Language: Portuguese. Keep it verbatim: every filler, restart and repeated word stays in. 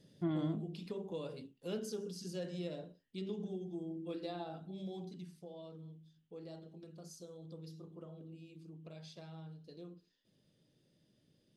O, o Hum, que que ocorre? Antes eu precisaria ir no Google, olhar um monte de fórum, olhar documentação, talvez procurar um livro para achar, entendeu?